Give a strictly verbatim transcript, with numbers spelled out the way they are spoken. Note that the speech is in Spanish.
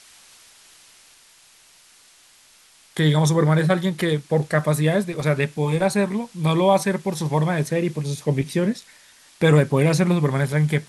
Que digamos, Superman es alguien que por capacidades, de, o sea, de poder hacerlo, no lo va a hacer por su forma de ser y por sus convicciones, pero de poder hacerlo, Superman es alguien que